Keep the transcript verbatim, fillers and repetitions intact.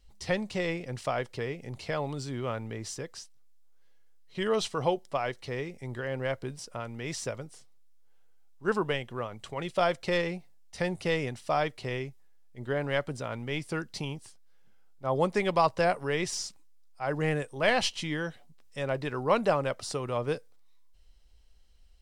ten K and five K in Kalamazoo on May sixth, Heroes for Hope five K in Grand Rapids on May seventh, Riverbank Run twenty-five K, ten K, and five K in Grand Rapids on May thirteenth. Now, one thing about that race, I ran it last year, and I did a rundown episode of it.